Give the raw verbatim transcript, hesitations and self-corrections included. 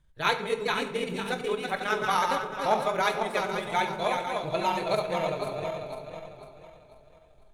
राति में ध्यान देव हिंसक चोरी घटना के बाद हम सब राति में क्या जाग कर मोहल्ला में बस पड़ल।